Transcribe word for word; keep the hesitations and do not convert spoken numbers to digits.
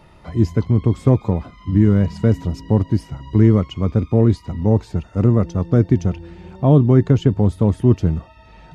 istaknutog Sokola bio je svestran sportista, plivač, vaterpolista, bokser, rvač, atletičar, a odbojkaš je postao slučajno.